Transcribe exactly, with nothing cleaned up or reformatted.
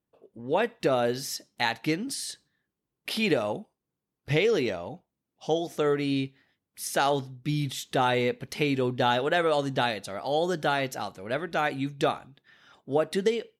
what does Atkins, keto, paleo, Whole thirty, South Beach diet, potato diet, whatever all the diets are, all the diets out there, whatever diet you've done, what do they